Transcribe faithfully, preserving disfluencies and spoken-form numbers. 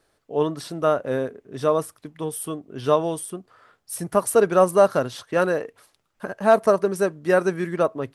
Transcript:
Onun dışında e, JavaScript olsun, Java olsun. Sintaksları biraz daha karışık. Yani he- her tarafta mesela bir yerde virgül atmak